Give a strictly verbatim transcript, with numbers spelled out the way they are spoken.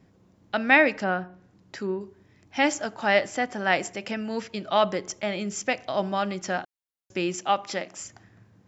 America too has acquired satellites that can move in orbit and inspect or monitor space objects